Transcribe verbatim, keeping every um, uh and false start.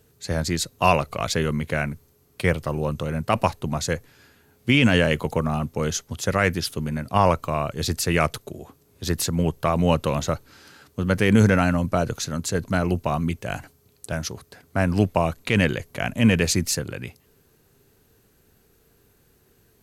Sehän siis alkaa, se ei ole mikään kertaluontoinen tapahtuma. Se viina jäi kokonaan pois, mutta se raitistuminen alkaa ja sitten se jatkuu. Ja sitten se muuttaa muotoonsa. Mutta mä tein yhden ainoan päätöksen, on se, että mä en lupaa mitään tämän suhteen. Mä en lupaa kenellekään, en edes itselleni.